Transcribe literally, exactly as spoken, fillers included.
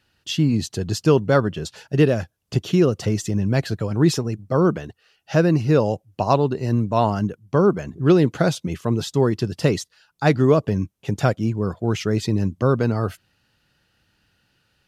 cheese to distilled beverages. I did a tequila tasting in Mexico, and recently bourbon, Heaven Hill bottled in bond bourbon really impressed me from the story to the taste. I grew up in Kentucky where horse racing and bourbon are